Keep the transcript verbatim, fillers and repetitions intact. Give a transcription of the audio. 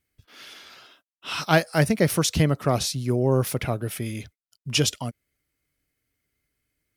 I, I think I first came across your photography just on